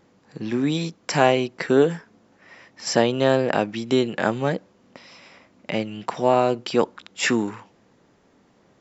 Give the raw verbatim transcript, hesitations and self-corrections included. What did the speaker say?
Liu Thai Ker, Zainal Abidin Ahmad and Kwa Geok Choo